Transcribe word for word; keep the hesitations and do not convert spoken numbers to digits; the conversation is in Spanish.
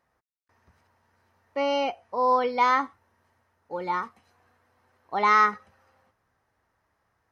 P, hola, hola, hola.